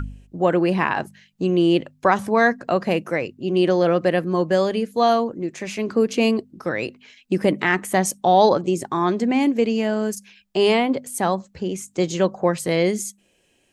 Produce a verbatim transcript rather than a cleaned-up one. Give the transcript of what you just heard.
What do we have? You need breath work. Okay, great. You need a little bit of mobility flow, nutrition coaching. Great. You can access all of these on-demand videos and self-paced digital courses